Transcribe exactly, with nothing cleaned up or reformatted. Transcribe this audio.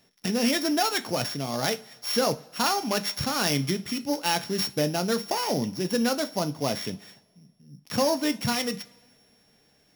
And then here's another question, all right? So how much time do people actually spend on their phones? It's another fun question. COVID kind of